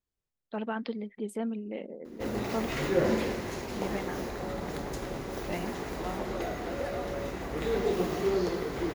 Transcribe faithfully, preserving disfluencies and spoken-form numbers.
الطالب عنده الالتزام اللي اللي الطالب في الكلية اللي باين عنده. فاهم؟